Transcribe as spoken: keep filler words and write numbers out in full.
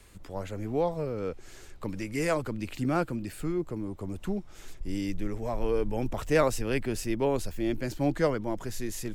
On ne pourra jamais voir, euh, comme des guerres, comme des climats, comme des feux, comme, comme tout. Et de le voir euh, bon, par terre, c'est vrai que c'est bon, ça fait un pincement au cœur, mais bon, après, c'est, c'est,